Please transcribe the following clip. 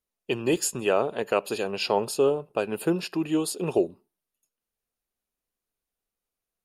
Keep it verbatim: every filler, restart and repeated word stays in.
Im nächsten Jahr ergab sich eine Chance bei den Filmstudios in Rom.